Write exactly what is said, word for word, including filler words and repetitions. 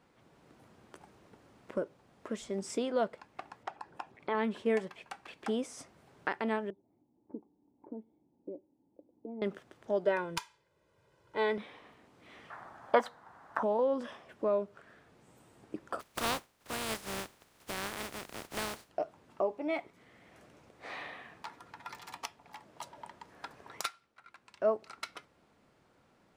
Put push in C. Look, and here's a piece. And now just push it in and pull down, and it's pulled. Well, you can't now uh, open it. Oh.